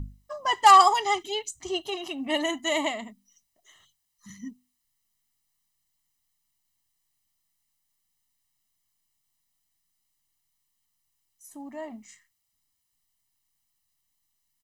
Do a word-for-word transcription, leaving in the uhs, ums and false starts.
तुम बताओ ना कि ठीक है कि गलत है। सूरज।